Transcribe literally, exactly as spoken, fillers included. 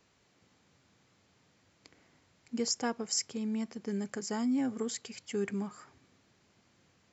гестаповские методы наказания в русских тюрьмах